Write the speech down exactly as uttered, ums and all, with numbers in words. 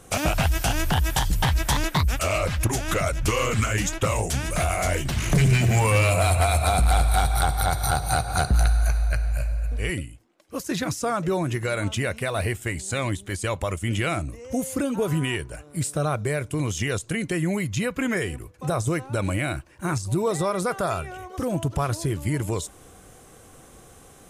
A trucadona está online. Ei, você já sabe onde garantir aquela refeição especial para o fim de ano? O Frango Avenida estará aberto nos dias trinta e um e dia primeiro, das oito da manhã às duas horas da tarde, pronto para servir você.